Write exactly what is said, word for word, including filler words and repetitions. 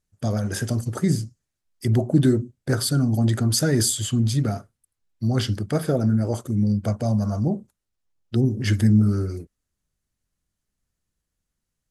par cette entreprise. Et beaucoup de personnes ont grandi comme ça et se sont dit, bah, moi, je ne peux pas faire la même erreur que mon papa ou ma maman, donc je vais me,